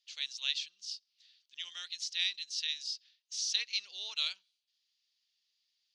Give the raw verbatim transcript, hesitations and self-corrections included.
translations. The New American Standard says, set in order